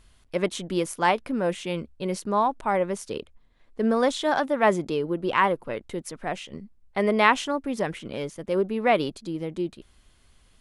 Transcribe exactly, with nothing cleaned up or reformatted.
If it should be a slight commotion in a small part of a state, the militia of the residue would be adequate to its suppression, and the national presumption is that they would be ready to do their duty.